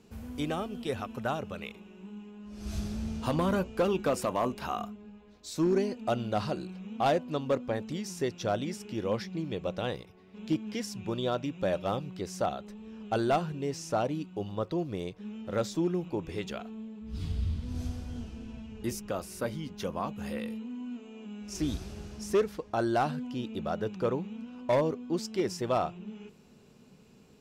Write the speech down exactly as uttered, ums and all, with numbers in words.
इनाम के हकदार बने। हमारा कल का सवाल था, सूरे अन-नहल आयत नंबर पैंतीस से चालीस की रोशनी में बताएं कि किस बुनियादी पैगाम के साथ अल्लाह ने सारी उम्मतों में रसूलों को भेजा। इसका सही जवाब है सी, सिर्फ अल्लाह की इबादत करो और उसके सिवा